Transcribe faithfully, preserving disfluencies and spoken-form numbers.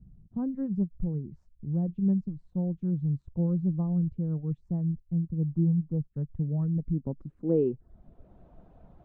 Hundreds of police, regiments of soldiers, and scores of volunteers were sent into the doomed district to warn the people to flee.